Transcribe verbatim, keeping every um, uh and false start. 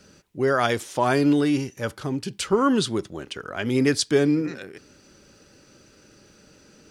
where I finally have come to terms with winter. I mean, it's been...